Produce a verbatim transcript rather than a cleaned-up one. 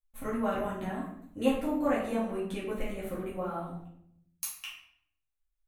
bũrũri wa Rwanda nĩatongoragia mũingĩ gũtheria bũrũri wao.